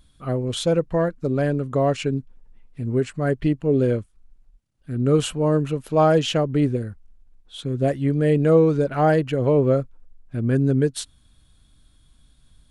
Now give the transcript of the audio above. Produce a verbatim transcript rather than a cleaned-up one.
I will set apart the land of Goshen, in which my people live, and no swarms of flies shall be there, so that you may know that I, Jehovah, am in the midst